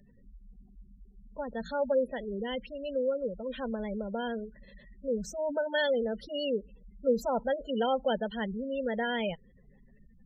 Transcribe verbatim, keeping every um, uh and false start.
กว่าจะเข้าบริษัทหนูได้พี่ไม่รู้ว่าหนูต้องทำอะไรมาบ้างหนูสู้มากๆเลยนะพี่หนูสอบตั้งกี่รอบกว่าจะผ่านที่นี่มาได้อะ